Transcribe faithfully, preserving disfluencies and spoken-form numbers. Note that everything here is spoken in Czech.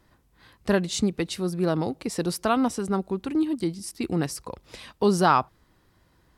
Tradiční pečivo z bílé mouky se dostala na seznam kulturního dědictví UNESCO. O záp